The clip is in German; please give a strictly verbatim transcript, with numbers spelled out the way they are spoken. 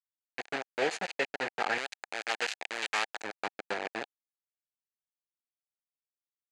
Es sind große Flächen im Vereinigten Arabischen Emiraten angeordnet.